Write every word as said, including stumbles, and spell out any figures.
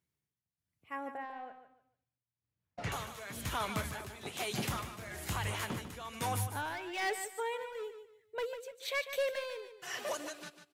How about Converse, Converse, I really hate Converse. Ah, uh, yes, finally! My YouTube check came in!